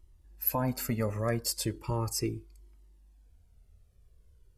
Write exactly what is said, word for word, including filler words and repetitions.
Fight for your right to party.